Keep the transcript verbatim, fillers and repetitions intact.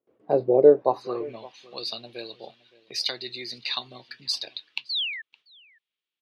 As water buffalo milk was unavailable, they started using cow milk instead.